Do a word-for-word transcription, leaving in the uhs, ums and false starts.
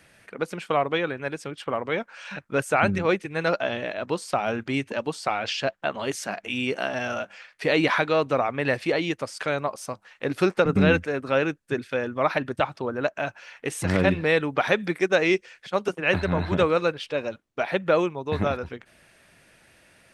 بس مش في العربيه لان انا لسه ما جيتش في العربيه. بس عندي مم. هوايه ان انا آه، ابص على البيت، ابص على الشقه ناقصها ايه، آه، في اي حاجه اقدر اعملها، في اي تاسكايه ناقصه، الفلتر مم. اتغيرت اتغيرت الف- المراحل بتاعته ولا لا، السخان ايوه. ماله. بحب كده ايه، شنطه العده موجوده ويلا نشتغل. بحب قوي الموضوع ده على فكره.